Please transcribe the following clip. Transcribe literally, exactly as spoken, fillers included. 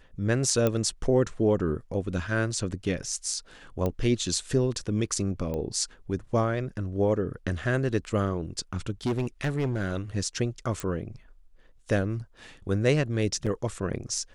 Men servants poured water over the hands of the guests, while pages filled the mixing bowls with wine and water and handed it round after giving every man his drink offering. Then, when they had made their offerings,